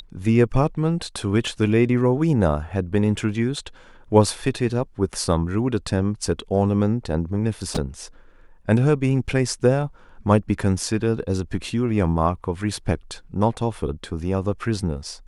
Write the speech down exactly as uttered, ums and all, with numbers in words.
The apartment to which the Lady Rowena had been introduced was fitted up with some rude attempts at ornament and magnificence, and her being placed there might be considered as a peculiar mark of respect not offered to the other prisoners.